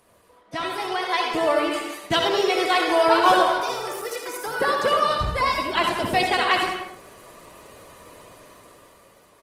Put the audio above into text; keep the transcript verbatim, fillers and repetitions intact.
Dumpling went like Dory. Dumpling minutes like Rory. Oh, we're switching the story. Don't you want that? If you Isaac the face out of Isaac.